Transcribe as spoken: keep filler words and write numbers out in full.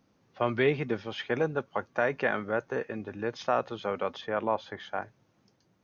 Vanwege de verschillende praktijken en wetten in de lidstaten zou dat zeer lastig zijn.